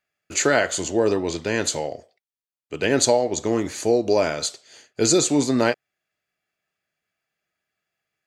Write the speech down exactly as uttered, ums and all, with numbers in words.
The tracks was where there was a dance hall. The dance hall was going full blast, as this was the night